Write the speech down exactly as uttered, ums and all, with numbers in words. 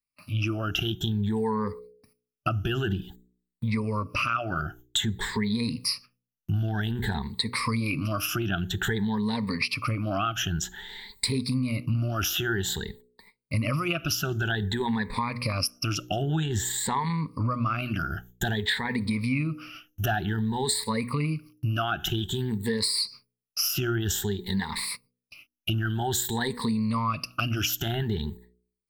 you're taking your ability, your power to create more income, to create more freedom, to create more leverage, to create more options, taking it more seriously. In every episode that I do on my podcast, there's always some reminder that I try to give you that you're most likely not taking this seriously enough. And you're most likely not understanding